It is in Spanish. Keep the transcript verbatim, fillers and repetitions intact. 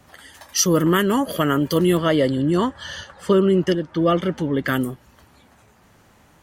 Su hermano, Juan Antonio Gaya Ñuñoa, fue un intelectual republicano.